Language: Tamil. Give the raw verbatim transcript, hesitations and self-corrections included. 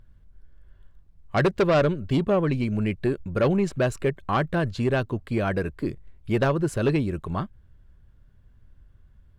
அடுத்த வாரம் தீபாவளியை முன்னிட்டு brownies basket atta jeera cookie ஆர்டருக்கு ஏதாவது சலுகை இருக்குமா?